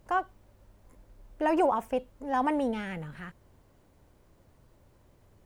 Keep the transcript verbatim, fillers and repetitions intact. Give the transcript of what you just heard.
ก็แล้วอยู่ออฟฟิศแล้วมันมีงานเหรอคะ